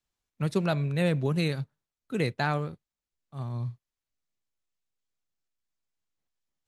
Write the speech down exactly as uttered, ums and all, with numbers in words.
Nói chung là nếu mày muốn thì cứ để tao ờ